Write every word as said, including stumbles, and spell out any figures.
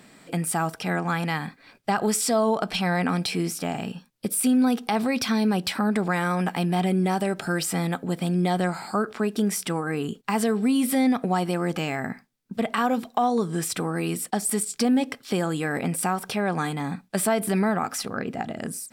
in South Carolina. That was so apparent on Tuesday. It seemed like every time I turned around, I met another person with another heartbreaking story as a reason why they were there. But out of all of the stories of systemic failure in South Carolina, besides the Murdaugh story, that is,